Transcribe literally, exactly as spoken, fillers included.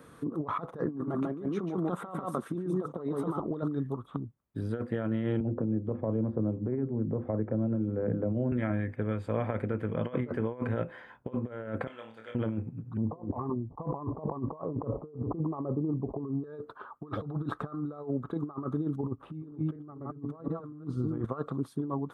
وحتى ان ما كانتش مرتفعه بس في نسبه كويسه معقوله من البروتين. بالذات يعني ايه ممكن يتضاف عليه مثلا البيض ويتضاف عليه كمان ال- الليمون، يعني كده صراحة كده تبقى رأيي تبقى وجبة وجبة كاملة متكاملة من من كل. طبعا طبعا طبعا طبعا انت بت- بتجمع ما بين البقوليات والحبوب الكامله، وبتجمع ما بين البروتين، وبتجمع ما بين الفيتامينز زي فيتامين سي موجود